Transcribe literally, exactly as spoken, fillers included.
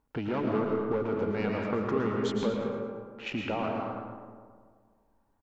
The younger wedded the man of her dreams, but she died.